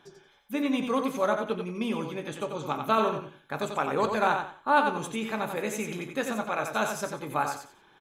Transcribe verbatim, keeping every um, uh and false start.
Δεν είναι η πρώτη φορά που το μνημείο γίνεται στόχος βανδάλων, καθώς παλαιότερα άγνωστοι είχαν αφαιρέσει γλυπτές αναπαραστάσεις από τη βάση.